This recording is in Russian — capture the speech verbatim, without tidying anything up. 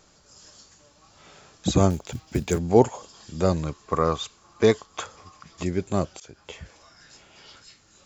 санкт петербург дачный проспект девятнадцать